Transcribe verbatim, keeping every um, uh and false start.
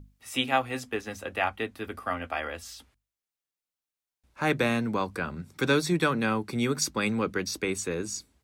to see how his business adapted to the coronavirus. Hi Ben, welcome. For those who don't know, can you explain what BridgeSpace is?